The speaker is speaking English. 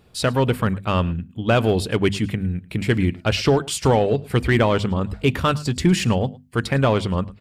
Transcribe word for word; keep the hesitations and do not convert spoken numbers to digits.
several different um, levels at which you can contribute. A short stroll for three dollars a month, a constitutional for ten dollars a month,